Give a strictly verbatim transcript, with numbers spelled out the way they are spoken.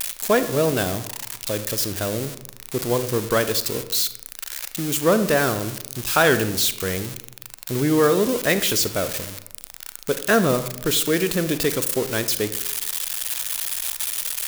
"Quite well now," replied Cousin Helen, with one of her brightest looks. "He was run down and tired in the spring, and we were a little anxious about him. But Emma persuaded him to take a fortnight's vacation.